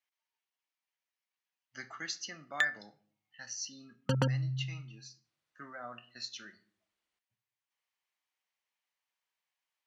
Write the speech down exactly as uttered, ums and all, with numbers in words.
The Christian Bible has seen many changes throughout history.